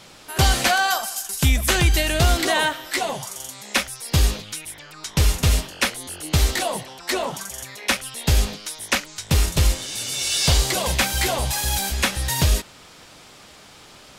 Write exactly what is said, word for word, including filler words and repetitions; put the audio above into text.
気づいてるんだ。